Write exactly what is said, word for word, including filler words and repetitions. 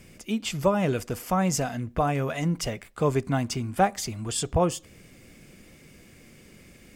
Each vial of the Pfizer and BioNTech COVID nineteen vaccine was supposed